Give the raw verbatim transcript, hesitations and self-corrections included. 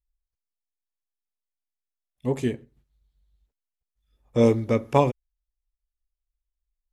Ok. Euh, bah, pareil.